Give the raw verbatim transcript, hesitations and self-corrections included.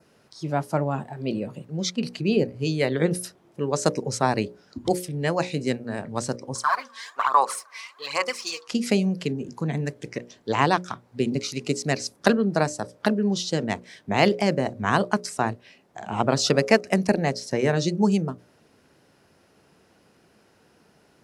كيف فروة أمليوري. المشكل الكبير هي العنف في الوسط الأسري وفي النواحي ديال الوسط الأسري معروف. الهدف هي كيف يمكن يكون عندك العلاقة بين داكشي اللي كيتمارس في قلب المدرسة في قلب المجتمع مع الآباء مع الأطفال عبر الشبكات الإنترنت، فهي جد مهمة.